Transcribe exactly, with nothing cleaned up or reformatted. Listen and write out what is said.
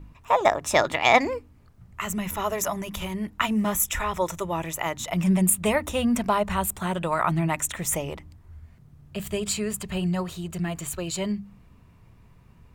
Hello, children. As my father's only kin, I must travel to the water's edge and convince their king to bypass Platador on their next crusade. If they choose to pay no heed to my dissuasion,